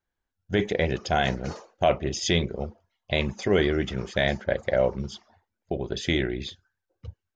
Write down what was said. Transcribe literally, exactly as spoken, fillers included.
Victor Entertainment published single and three original soundtrack albums for the series.